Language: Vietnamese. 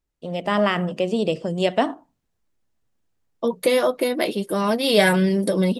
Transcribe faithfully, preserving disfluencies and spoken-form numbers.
thì người ta làm những cái gì để khởi nghiệp á. Ok, ok, vậy thì có gì um, tụi mình